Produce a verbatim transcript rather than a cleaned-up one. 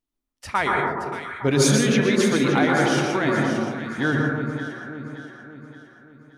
tired. But as soon as you reach for the Irish Spring, you're